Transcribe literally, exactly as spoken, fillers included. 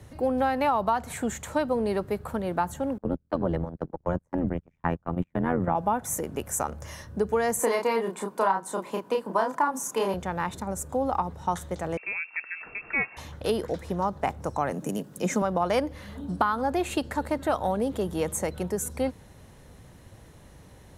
উন্নয়নে অবাধ, সুষ্ঠু এবং নিরপেক্ষ নির্বাচন গুরুত্ব বলে মন্তব্য করেছেন British high commissioner Robert C Dickson. দুপুরে সিলেটের যুক্তরাজ্য ভিত্তিক welcome scale international school of hospitality এই অভিমত ব্যক্ত করেন তিনি। এ সময় বলেন, বাংলাদেশ শিক্ষাক্ষেত্রে অনেক এগিয়েছে, কিন্তু স্কিল